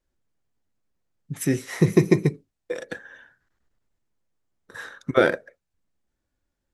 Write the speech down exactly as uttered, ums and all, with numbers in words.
Sí. Bueno,